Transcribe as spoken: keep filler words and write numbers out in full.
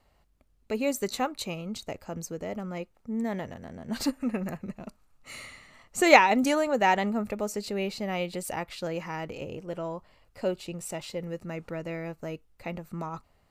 But here's the chump change that comes with it. I'm like, no, no, no, no, no, no, no, no, no. So yeah, I'm dealing with that uncomfortable situation. I just actually had a little coaching session with my brother of like kind of mock